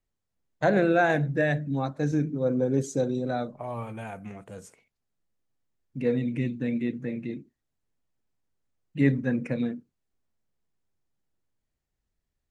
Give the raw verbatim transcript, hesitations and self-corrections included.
هل اللاعب ده معتزل ولا لسه بيلعب؟ اه لاعب معتزل. جميل جدا جدا جدا جدا كمان.